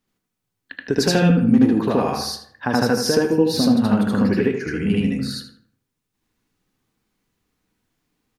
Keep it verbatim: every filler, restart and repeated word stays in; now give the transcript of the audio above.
The term middle class has had several sometimes contradictory meanings.